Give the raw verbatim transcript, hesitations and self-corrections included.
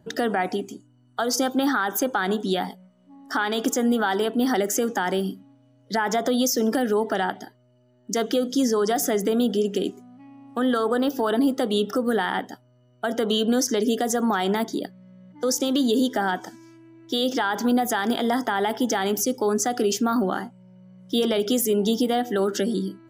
उठकर बैठी थी और उसने अपने हाथ से पानी पिया है। खाने के चंद निवाले अपने हलक से उतारे हैं। राजा तो ये सुनकर रो पड़ा था, जबकि उसकी जोजा सजदे में गिर गई थी। उन लोगों ने फौरन ही तबीब को बुलाया था और तबीब ने उस लड़की का जब मुआयना किया तो उसने भी यही कहा था कि एक रात में न जाने अल्लाह ताला की जानिब से कौन सा करिश्मा हुआ है कि ये लड़की जिंदगी की तरफ लौट रही है।